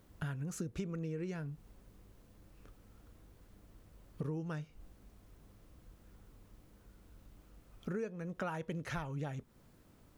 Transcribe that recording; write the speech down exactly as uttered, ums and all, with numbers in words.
อ่านหนังสือพิมพ์มณีหรือยังรู้ไหมเรื่องนั้นกลายเป็นข่าวใหญ่